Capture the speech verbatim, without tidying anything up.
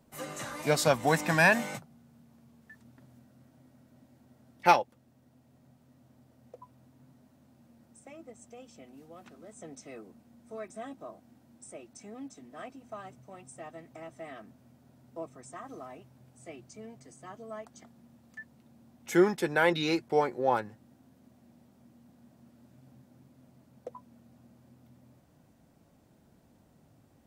You also have voice command. Help. Say the station you want to listen to. For example, say tune to ninety-five point seven F M. Or for satellite, say tune to satellite. Tune to ninety-eight point one.